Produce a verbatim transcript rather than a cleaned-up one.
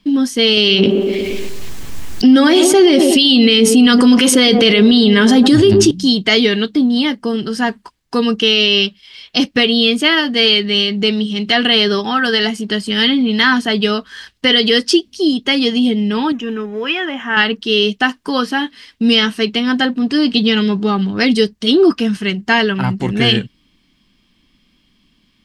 Cómo se, no es se define, sino como que se determina. O sea, yo de Ujú. chiquita, yo no tenía, con, o sea, c- como que experiencia de, de, de mi gente alrededor o de las situaciones ni nada. O sea, yo, pero yo chiquita, yo dije, no, yo no voy a dejar que estas cosas me afecten a tal punto de que yo no me pueda mover. Yo tengo que enfrentarlo, ¿me Ah, entendéis? porque